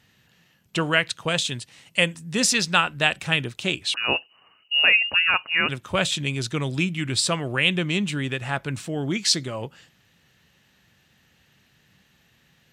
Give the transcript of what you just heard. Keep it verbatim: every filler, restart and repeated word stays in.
direct questions. And this is not that kind of case. Of questioning is going to lead you to some random injury that happened four weeks ago